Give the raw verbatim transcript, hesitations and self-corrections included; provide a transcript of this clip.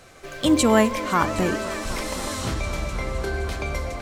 Enjoy Heartbeat.